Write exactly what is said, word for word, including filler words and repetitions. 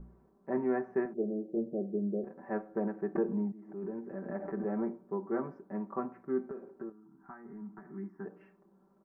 N U S says donations have been have benefited needy students and academic programs and contributed to high-impact research.